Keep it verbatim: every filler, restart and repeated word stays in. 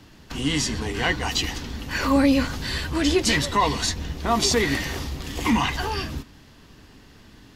Easy, lady. I got you. Who are you? What are you doing? Name's Carlos, and I'm saving you. Come on.